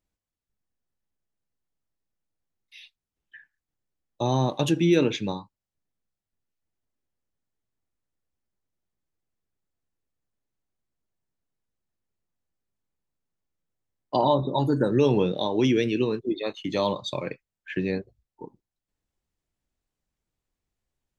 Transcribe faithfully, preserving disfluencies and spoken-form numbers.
啊啊，这毕业了是吗？哦哦哦，在等论文啊，我以为你论文就已经要提交了，sorry，时间过了。